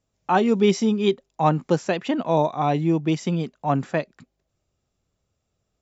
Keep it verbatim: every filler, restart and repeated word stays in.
Are you basing it on perception or are you basing it on fact?